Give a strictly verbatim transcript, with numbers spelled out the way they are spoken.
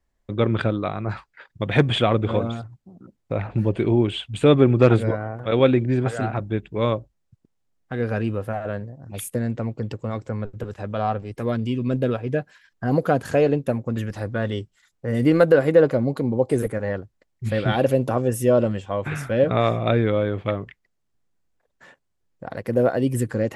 نجار مخلع انا. ما بحبش العربي خالص. آه، فما بطيقهوش بسبب المدرس برضه. حاجة هو الانجليزي بس اللي حاجة حبيته اه. حاجة غريبة فعلا. حسيت ان انت ممكن تكون اكتر مادة بتحبها العربي. طبعا دي المادة الوحيدة انا ممكن اتخيل انت ما كنتش بتحبها ليه، لان دي المادة الوحيدة اللي كان ممكن باباك يذاكرها لك، فيبقى عارف انت حافظ فيها ولا مش حافظ، فاهم؟ اه ايوه ايوه فاهم. على كده بقى ليك ذكريات